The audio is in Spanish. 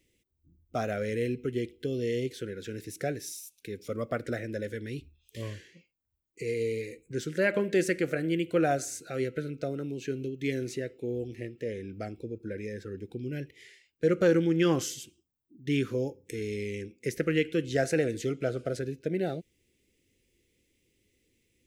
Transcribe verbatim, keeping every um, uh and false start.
para ver el proyecto de exoneraciones fiscales, que forma parte de la agenda del F M I. Oh. Eh, resulta y acontece que Franji Nicolás había presentado una moción de audiencia con gente del Banco Popular y de Desarrollo Comunal, pero Pedro Muñoz dijo, eh, este proyecto ya se le venció el plazo para ser dictaminado,